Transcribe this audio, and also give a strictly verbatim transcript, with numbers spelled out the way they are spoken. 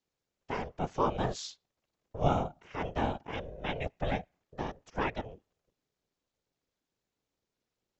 Bad performers will handle and manipulate the dragon.